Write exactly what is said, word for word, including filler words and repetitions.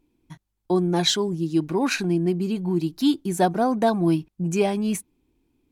Он нашел ее брошенной на берегу реки и забрал домой, где они